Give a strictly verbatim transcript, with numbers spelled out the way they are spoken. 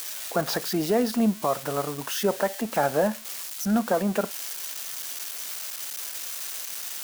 Quan s'exigeix l'import de la reducció practicada, no cal interpretar.